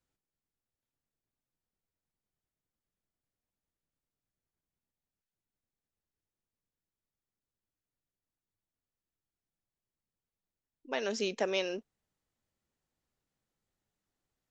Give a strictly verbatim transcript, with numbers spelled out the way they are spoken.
Bueno, sí, también